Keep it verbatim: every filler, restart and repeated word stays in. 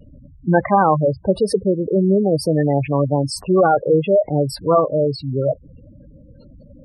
Macau has participated in numerous international events throughout Asia as well as Europe.